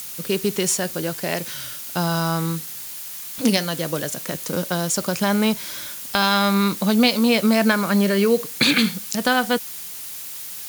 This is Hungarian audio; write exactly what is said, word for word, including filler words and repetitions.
építészek, vagy akár um, igen, nagyjából ez a kettő uh, szokott lenni. Um, hogy mi, mi, miért nem annyira jók? Hát alapvetően